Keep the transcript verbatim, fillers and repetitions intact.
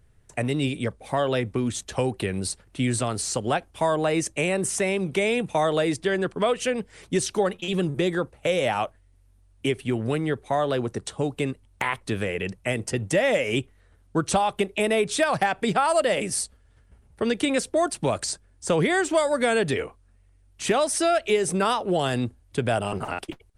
And then you get your Parlay Boost tokens to use on select parlays and same-game parlays during the promotion. You score an even bigger payout if you win your parlay with the token activated. And today, we're talking N H L. Happy holidays from the King of Sportsbooks. So here's what we're going to do. Chelsea is not one to bet on hockey.